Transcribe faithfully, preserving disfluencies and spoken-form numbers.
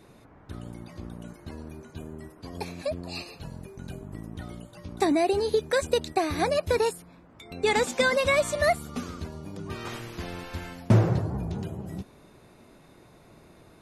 隣に引っ越してきたアネットです。よろしくお願いします。